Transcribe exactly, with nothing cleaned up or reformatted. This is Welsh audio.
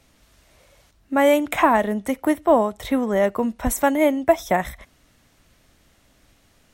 Mae ein car yn digwydd bod rhywle o gwmpas fan hyn bellach.